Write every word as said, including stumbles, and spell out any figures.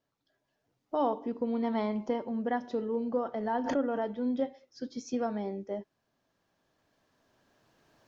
O, più comunemente, un braccio lungo e l'altro lo raggiunge successivamente.